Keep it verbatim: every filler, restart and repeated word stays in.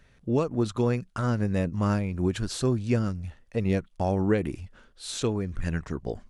What was going on in that mind which was so young and yet already so impenetrable?